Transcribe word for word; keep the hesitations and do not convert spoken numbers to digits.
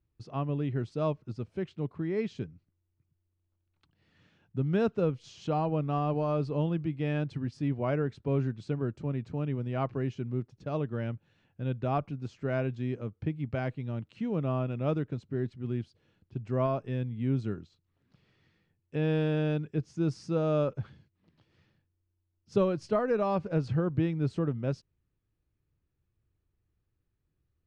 Amelie herself is a fictional creation. The myth of Shawanawas only began to receive wider exposure December of twenty twenty when the operation moved to Telegram and adopted the strategy of piggybacking on QAnon and other conspiracy beliefs to draw in users. And it's this... Uh, so it started off as her being this sort of mess